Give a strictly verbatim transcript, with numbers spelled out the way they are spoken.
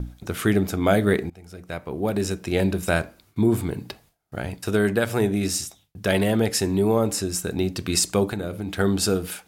the freedom to migrate and things like that, but what is at the end of that movement, right? So there are definitely these dynamics and nuances that need to be spoken of in terms of